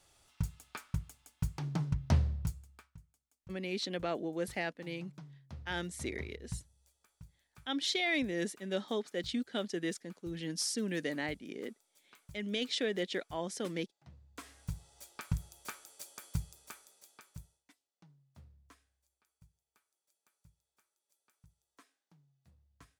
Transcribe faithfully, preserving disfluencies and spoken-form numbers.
About what was happening, I'm serious. I'm sharing this in the hopes that you come to this conclusion sooner than I did, and make sure that you're also making